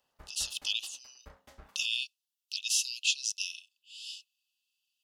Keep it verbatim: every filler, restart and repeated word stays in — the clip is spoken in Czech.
Ta se v tarifu D padesát šest D